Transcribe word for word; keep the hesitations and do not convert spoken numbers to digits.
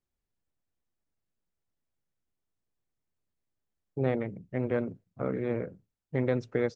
नहीं नहीं नहीं, इंडियन, और ये इंडियन स्पेस